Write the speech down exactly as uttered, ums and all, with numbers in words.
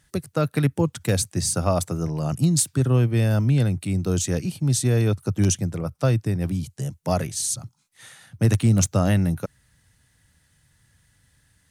Spektaakkeli-podcastissa haastatellaan inspiroivia ja mielenkiintoisia ihmisiä, jotka työskentelevät taiteen ja viihteen parissa. Meitä kiinnostaa ennen kaikkea